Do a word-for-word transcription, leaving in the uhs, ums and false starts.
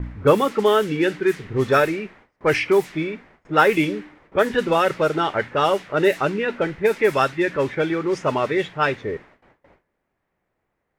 ગમકમાં નિયંત્રિત ધ્રુજારી, સ્પષ્ટોક્તિ, સ્લાઇડિંગ, કંઠદ્વાર પરના અટકાવ અને અન્ય કંઠ્ય કે વાદ્ય કૌશલ્યોનો સમાવેશ થાય છે.